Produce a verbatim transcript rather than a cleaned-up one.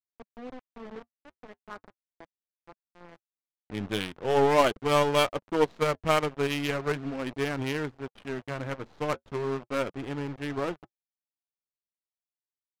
Indeed. All right. Well, uh, of course, uh, part of the uh, reason why you're down here is that you're going to have a site tour of uh, the M M G Roseland.